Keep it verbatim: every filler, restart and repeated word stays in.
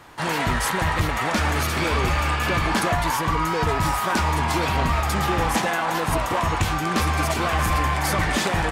Hanging, smacking the ground is brittle. Double Dutchess in the middle, he found the rhythm. Two doors down, there's a barbecue, music is blasting. Something shattered.